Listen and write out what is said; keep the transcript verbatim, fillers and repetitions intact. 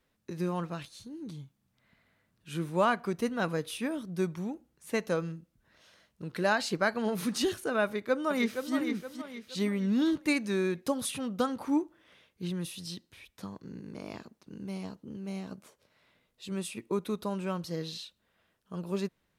Devant le parking, je vois à côté de ma voiture, debout, cet homme. Donc là, je sais pas comment vous dire, ça m'a fait comme dans les films. Dans les films. J'ai eu une montée de tension d'un coup. Et je me suis dit, putain, merde, merde, merde. Je me suis auto-tendu un piège. En gros, j'ai...